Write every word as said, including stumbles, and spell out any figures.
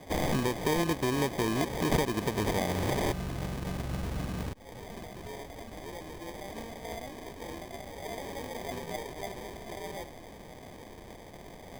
இந்த கோயிலுக்கு உள்ளே போய் பூசாரிக்கிட்ட போடுறாங்க.